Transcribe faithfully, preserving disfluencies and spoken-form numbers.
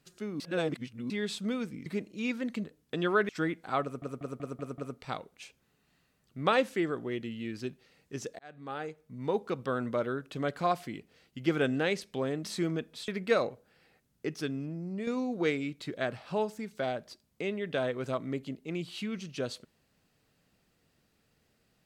food, to your smoothies. You can even, con- and you're ready straight out of the, the, the, the, the, the pouch. My favorite way to use it is to add my mocha burn butter to my coffee. You give it a nice blend, consume it, ready to go. It's a new way to add healthy fats in your diet without making any huge adjustments.